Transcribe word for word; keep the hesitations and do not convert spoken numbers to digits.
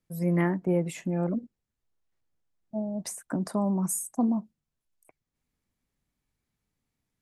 yine diye düşünüyorum. Ee, bir sıkıntı olmaz. Tamam.